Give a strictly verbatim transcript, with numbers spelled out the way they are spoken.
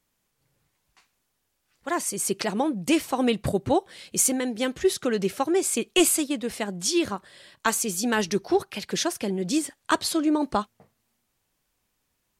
Voilà, c'est, c'est clairement déformer le propos, et c'est même bien plus que le déformer, c'est essayer de faire dire à ces images de cours quelque chose qu'elles ne disent absolument pas.